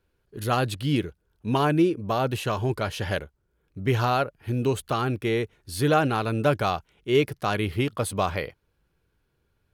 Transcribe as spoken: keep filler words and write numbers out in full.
راجگیر معنی بادشاہوں کا شہر، بہار، ہندوستان کے ضلع نالندہ کا ایک تاریخی قصبہ ہے۔